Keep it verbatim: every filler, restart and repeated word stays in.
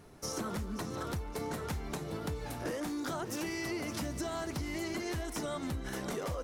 انقدری که درگیرتم